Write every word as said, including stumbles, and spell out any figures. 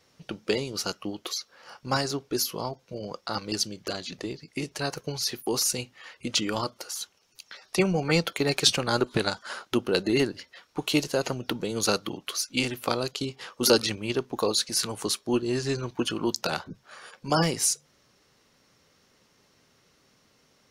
muito bem os adultos, mas o pessoal com a mesma idade dele, ele trata como se fossem idiotas. Tem um momento que ele é questionado pela dupla dele, porque ele trata muito bem os adultos, e ele fala que os admira por causa que se não fosse por eles, eles não podiam lutar. Mas